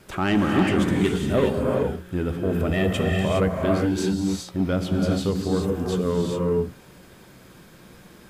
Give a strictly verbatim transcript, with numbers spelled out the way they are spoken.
time or interest to get to know, you know, the whole financial product, business, investments, and so forth. And so,